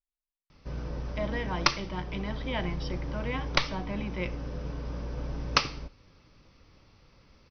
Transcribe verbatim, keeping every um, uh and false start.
Erregai eta energiaren sektorea satelite